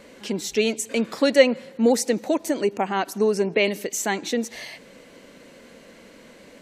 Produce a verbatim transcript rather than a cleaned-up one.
constraints, including, most importantly perhaps, those on benefit sanctions.